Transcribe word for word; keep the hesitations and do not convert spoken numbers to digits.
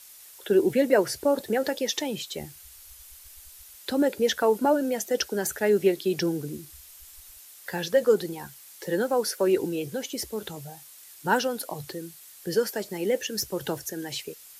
który uwielbiał sport, miał takie szczęście. Tomek mieszkał w małym miasteczku na skraju wielkiej dżungli. Każdego dnia trenował swoje umiejętności sportowe, marząc o tym, by zostać najlepszym sportowcem na świecie.